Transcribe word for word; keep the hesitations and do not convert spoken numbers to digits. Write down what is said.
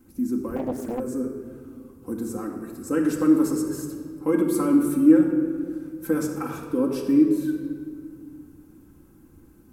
ich diese beiden Verse heute sagen möchte. Sei gespannt, was das ist. Heute Psalm vier, Vers acht, dort steht: